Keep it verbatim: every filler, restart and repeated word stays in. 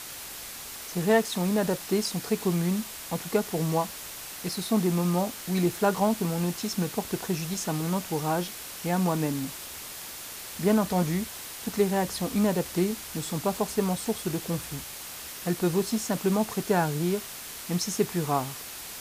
Ces réactions inadaptées sont très communes, en tout cas pour moi, et ce sont des moments où il est flagrant que mon autisme porte préjudice à mon entourage et à moi-même. Bien entendu, toutes les réactions inadaptées ne sont pas forcément source de conflit. Elles peuvent aussi simplement prêter à rire, même si c'est plus rare.